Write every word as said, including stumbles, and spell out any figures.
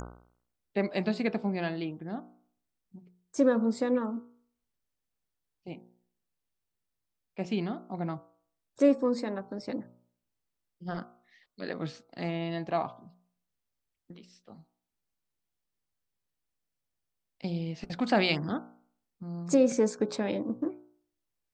Entonces sí que te funciona el link, ¿no? Sí, me funcionó. Sí. Que sí, ¿no? ¿O que no? Sí, funciona, funciona. Ajá. Vale, pues eh, en el trabajo. Listo. Eh, se escucha bien, ¿no? Mm. Sí, se escucha bien. Uh-huh.